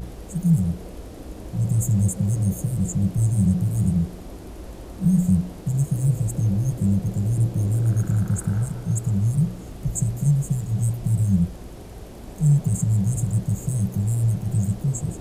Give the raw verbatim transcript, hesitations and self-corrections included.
Και τι λέω, μετά σε ένας κουβέντας φίλος μου πήγε για παράδειγμα. Όχι, δεν είχα έρθει στο Βόκινο από την ώρα που ανέλαβε την αποστολή ως την ώρα που ξεκίνησε η δουλειά του Περίων. Και ούτε συναντήσετε τυχαία κανέναν από τους δικούς σας.